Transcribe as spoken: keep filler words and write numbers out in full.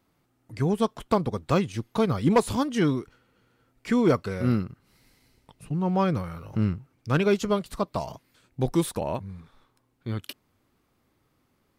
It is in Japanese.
餃子食ったんとかだいじゅっかいな。今さんじゅうきゅうやけ。うん。そんな前なんやな。うん。何が一番きつかった？僕っすか？うん。いや、